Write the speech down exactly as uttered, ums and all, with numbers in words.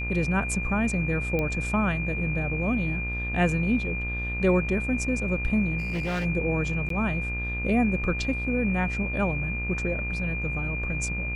It is not surprising, therefore, to find that in Babylonia, as in Egypt, there were differences of opinion regarding the origin of life and the particular natural element which represented the vital principle.